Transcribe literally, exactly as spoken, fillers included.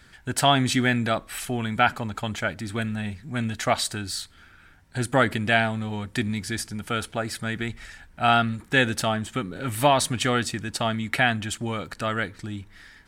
the times you end up falling back on the contract is when they when the trust has has broken down or didn't exist in the first place. Maybe um, they're the times, but a vast majority of the time you can just work directly